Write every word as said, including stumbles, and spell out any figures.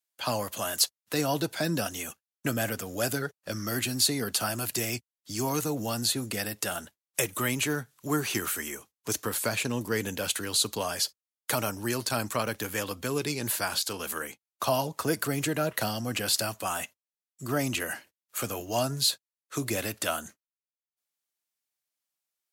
Power plants, they all depend on you. No matter the weather, emergency, or time of day, you're the ones who get it done. At Grainger, we're here for you with professional-grade industrial supplies. Count on real-time product availability and fast delivery. Call, click Grainger dot com, or just stop by. Grainger, for the ones who get it done.